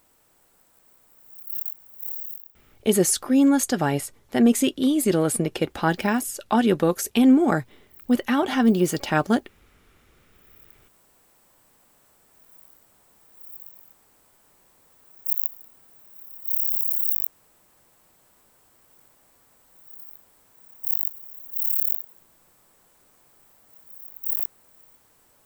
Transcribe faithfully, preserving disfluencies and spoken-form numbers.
is a screenless device that makes it easy to listen to kid podcasts, audiobooks, and more without having to use a tablet